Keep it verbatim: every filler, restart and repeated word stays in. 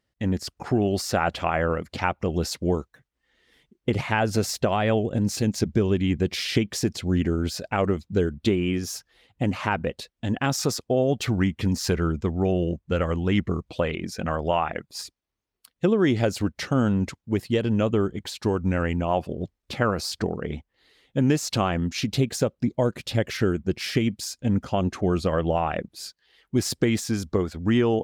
and its cruel satire of capitalist work. It has a style and sensibility that shakes its readers out of their daze and habit and asks us all to reconsider the role that our labor plays in our lives. Hilary has returned with yet another extraordinary novel, Terrace Story, and this time she takes up the architecture that shapes and contours our lives, with spaces both real